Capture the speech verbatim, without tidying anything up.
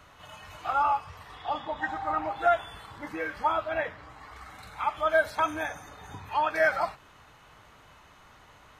অল্প কিছুক্ষণের মধ্যে মিছিল সহকারে আপনাদের সামনে আমাদের